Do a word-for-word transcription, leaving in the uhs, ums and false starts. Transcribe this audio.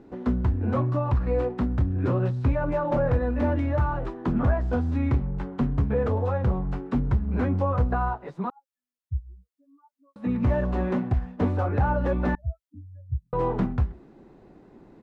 No coge, lo decía mi abuela, en realidad no es así, pero bueno, no importa, es más, lo que más nos divierte es hablar de